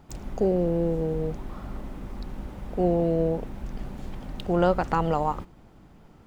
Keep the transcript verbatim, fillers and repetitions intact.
กูกูกูเลิกกับตั้มแล้วอะ